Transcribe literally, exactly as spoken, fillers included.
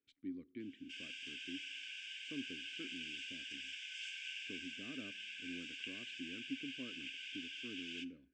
To be looked into, thought Percy. Something certainly was happening. So he got up and went across the empty compartment to the further window.